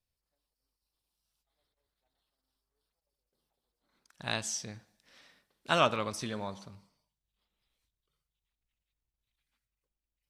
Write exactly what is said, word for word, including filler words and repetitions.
Eh sì. Allora te lo consiglio molto.